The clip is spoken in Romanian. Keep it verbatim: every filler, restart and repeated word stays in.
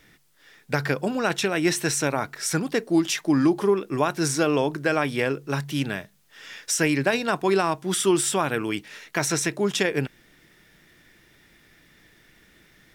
Dacă omul acela este sărac, să nu te culci cu lucrul luat zălog de la el la tine, să îl dai înapoi la apusul soarelui, ca să se culce în